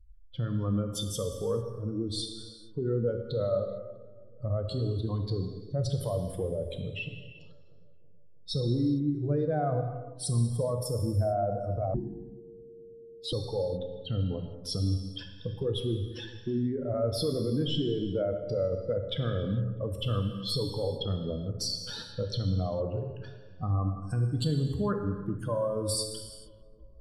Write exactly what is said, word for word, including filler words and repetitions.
term limits and so forth, and it was clear that uh, uh, IKEA was going to testify before that commission. So we laid out some thoughts that he had about so-called term limits, and of course we we uh, sort of initiated that uh, that term of term so-called term limits, that terminology, um, and it became important because